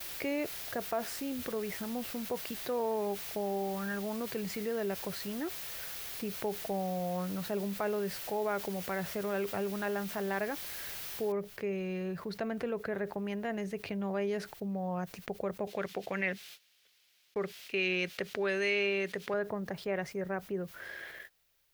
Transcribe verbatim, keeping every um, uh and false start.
que capaz si improvisamos un poquito con algún utensilio de la cocina, tipo con, no sé, algún palo de escoba como para hacer alguna lanza larga, porque justamente lo que recomiendan es de que no vayas como a tipo cuerpo a cuerpo con él, porque te puede, te puede contagiar así rápido.